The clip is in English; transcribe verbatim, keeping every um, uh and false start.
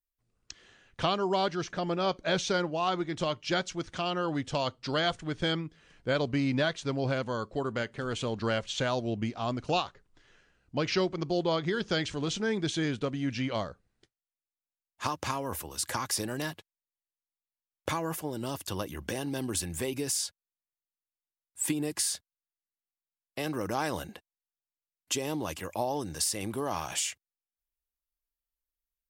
Connor Rogers coming up. S N Y, we can talk Jets with Connor. We talk draft with him. That'll be next. Then we'll have our quarterback carousel draft. Sal will be on the clock. Mike Schopp and the Bulldog here. Thanks for listening. This is W G R. How powerful is Cox Internet? Powerful enough to let your band members in Vegas, Phoenix, and Rhode Island jam like you're all in the same garage.